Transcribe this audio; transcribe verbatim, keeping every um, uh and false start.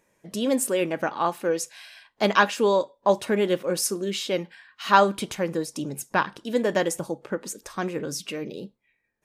Demon Slayer never offers an actual alternative or solution how to turn those demons back, even though that is the whole purpose of Tanjiro's journey.